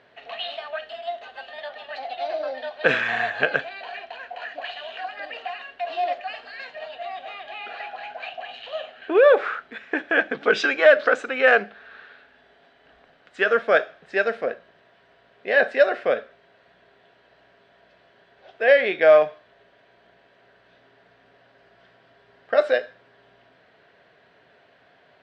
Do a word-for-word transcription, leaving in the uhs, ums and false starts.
Woo! Push it again. Press it again. It's the other foot. It's the other foot. Yeah, it's the other foot. There you go. Press it.